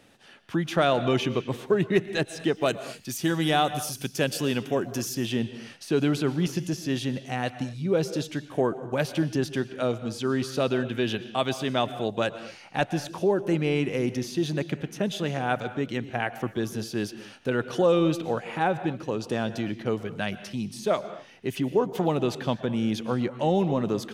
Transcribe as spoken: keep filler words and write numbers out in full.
Pre-trial motion, but before you hit that skip button, just hear me out. This is potentially an important decision. So there was a recent decision at the U S District Court, Western District of Missouri Southern Division. Obviously a mouthful, but at this court, they made a decision that could potentially have a big impact for businesses that are closed or have been closed down due to COVID nineteen. So if you work for one of those companies or you own one of those companies,